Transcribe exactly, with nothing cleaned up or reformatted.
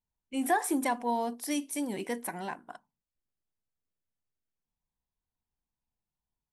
你知道新加坡最近有一个展览吗？